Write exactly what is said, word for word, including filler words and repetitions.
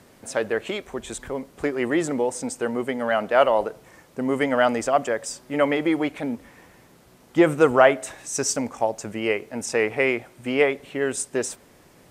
inside their heap, which is completely reasonable since they're moving around data all that they're moving around these objects. You know, maybe we can give the right system call to V eight and say, hey, V eight, here's this